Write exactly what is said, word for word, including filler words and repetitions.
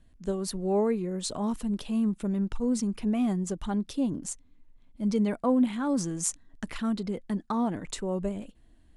Those warriors often came from imposing commands upon kings, and in their own houses accounted it an honor to obey.